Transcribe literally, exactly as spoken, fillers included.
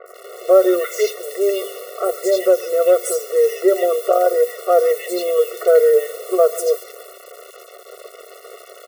va reuși din agenda dumneavoastră de demontare a regimului pe care l-ați